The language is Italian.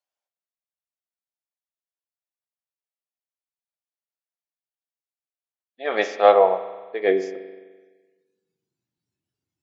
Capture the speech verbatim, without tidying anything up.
Io ho visto la Roma, te che hai visto?